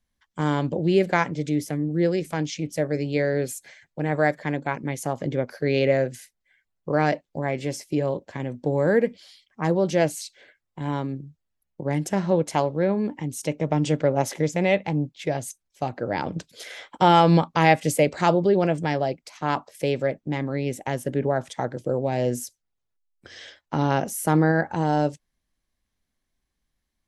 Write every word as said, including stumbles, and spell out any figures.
Um, but we have gotten to do some really fun shoots over the years whenever I've kind of gotten myself into a creative rut where I just feel kind of bored. I will just um, rent a hotel room and stick a bunch of burlesquers in it and just fuck around. Um, I have to say probably one of my like top favorite memories as a boudoir photographer was uh, summer of